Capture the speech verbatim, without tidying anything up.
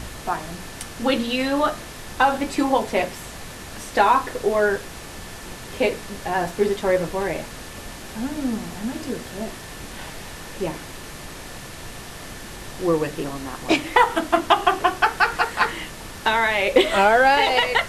fine. Would you, of the two hole tips, stock or kit uh, Spruzzatori Vapore? Oh, I might do a kit. Yeah. We're with you on that one. All right. All right.